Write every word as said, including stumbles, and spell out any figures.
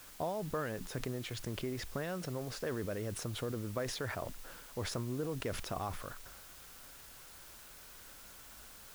All Burnet took an interest in Katie's plans, and almost everybody had some sort of advice or help, or some little gift to offer.